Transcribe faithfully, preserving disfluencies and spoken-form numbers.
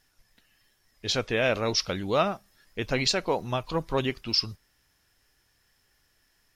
Esatea errauskailua eta gisako makroproiektu zuntzak.